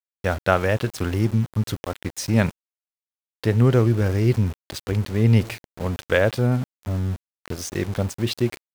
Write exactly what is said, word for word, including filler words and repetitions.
ja, da Werte zu leben und zu praktizieren. Denn nur darüber reden, das bringt wenig. Und Werte, ähm, das ist eben ganz wichtig,